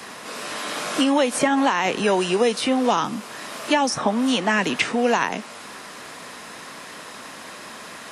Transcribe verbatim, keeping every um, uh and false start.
因为将来有一位君王要从你那里出来，